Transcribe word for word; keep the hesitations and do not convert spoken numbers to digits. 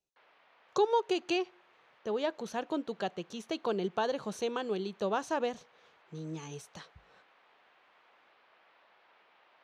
¿Cómo que qué? Te voy a acusar con tu catequista y con el padre José Manuelito, vas a ver, niña esta.